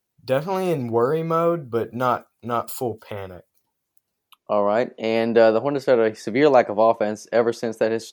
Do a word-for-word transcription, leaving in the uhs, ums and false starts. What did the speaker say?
Definitely in worry mode, but not not full panic. All right, and uh, the Hornets had a severe lack of offense ever since that his